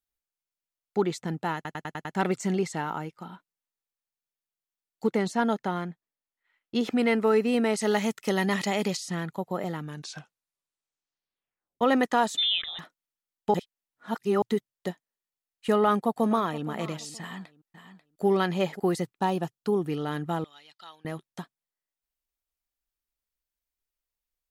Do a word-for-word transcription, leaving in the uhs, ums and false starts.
Pudistan päätä. Tarvitsen lisää aikaa. Kuten sanotaan, ihminen voi viimeisellä hetkellä nähdä edessään koko elämänsä. Olemme taas hakio tyttö, jolla on koko maailma edessään. Kullan hehkuiset päivät tulvillaan valoa ja kauneutta.